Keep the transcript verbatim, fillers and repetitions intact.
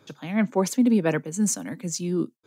a planner and forced me to be a better business owner because you